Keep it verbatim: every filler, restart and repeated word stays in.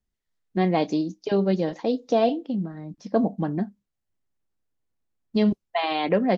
Nên là chị chưa bao giờ thấy chán khi mà chỉ có một mình đó. Nhưng mà đúng là